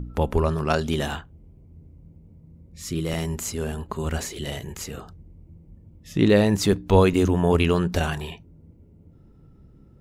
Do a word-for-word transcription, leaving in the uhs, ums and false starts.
popolano l'aldilà. Silenzio e ancora silenzio. Silenzio e poi dei rumori lontani.